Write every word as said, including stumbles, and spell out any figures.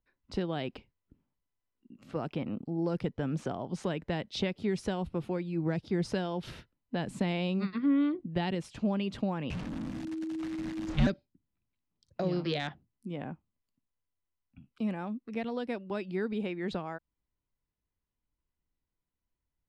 to like fucking look at themselves. Like that check yourself before you wreck yourself, that saying, mm-hmm. that is twenty twenty. Yep. Oh, yeah. yeah. Yeah. You know, we got to look at what your behaviors are.